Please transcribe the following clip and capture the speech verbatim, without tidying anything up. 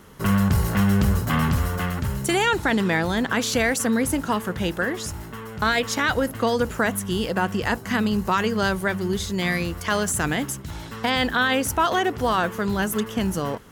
Today on Friend of Maryland, I share some recent call for papers. I chat with Golda Paretsky about the upcoming Body Love Revolutionary Telesummit, and I spotlight a blog from Leslie Kinzel.